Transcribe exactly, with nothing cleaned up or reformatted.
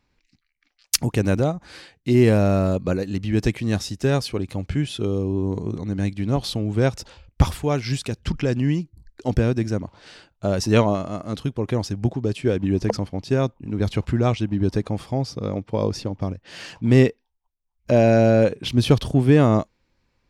au Canada, et euh, bah, les bibliothèques universitaires sur les campus euh, en Amérique du Nord sont ouvertes parfois jusqu'à toute la nuit en période d'examen. Euh, c'est d'ailleurs un, un truc pour lequel on s'est beaucoup battu à la Bibliothèque Sans Frontières, une ouverture plus large des bibliothèques en France, euh, on pourra aussi en parler. Mais euh, je me suis retrouvé un,